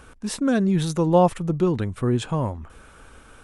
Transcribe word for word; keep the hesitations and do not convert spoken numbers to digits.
This man uses the loft of the building for his home.